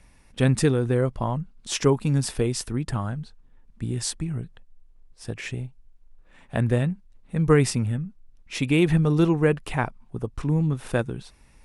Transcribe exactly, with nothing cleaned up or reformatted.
Gentilla thereupon, stroking his face three times, "Be a spirit," said she, and then, embracing him, she gave him a little red cap with a plume of feathers,